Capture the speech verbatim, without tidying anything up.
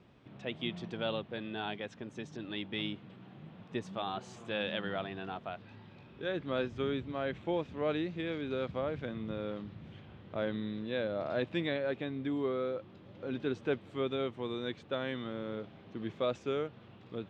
take you to develop and uh, I guess consistently be this fast uh, every rally in an R five? Yeah, it's my, so it's my fourth rally here with R five, and uh, I'm yeah I think I, I can do a, a little step further for the next time uh, to be faster. But